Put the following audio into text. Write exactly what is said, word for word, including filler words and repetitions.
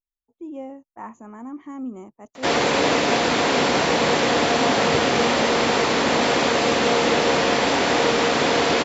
دیگه بحث منم همینه. پس